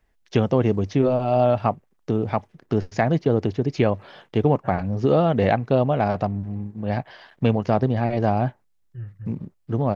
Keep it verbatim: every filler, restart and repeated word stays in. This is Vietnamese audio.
Trường tôi thì buổi trưa ờ, học từ học từ sáng tới chiều rồi từ trưa tới chiều, thì có một À, khoảng giữa để ăn cơm á là tầm mười hai mười một giờ tới mười hai giờ á. ừ, ừ. Ừ, đúng rồi.